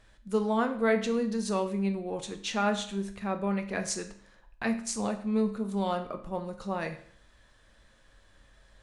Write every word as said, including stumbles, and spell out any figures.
The lime, gradually dissolving in water charged with carbonic acid, acts like milk of lime upon the clay.